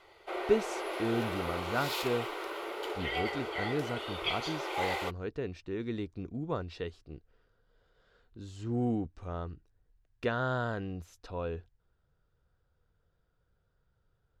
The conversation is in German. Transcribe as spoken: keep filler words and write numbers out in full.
Bis irgendjemand sagte, die wirklich angesagten Partys feiert man heute in stillgelegten U-Bahn-Schächten. Super, ganz toll.